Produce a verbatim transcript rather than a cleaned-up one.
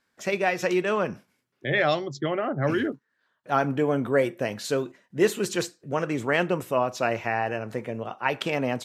Hey guys, how you doing? Hey Alan, what's going on? How are you? I'm doing great, thanks. So this was just one of these random thoughts I had, and I'm thinking, well, I can't answer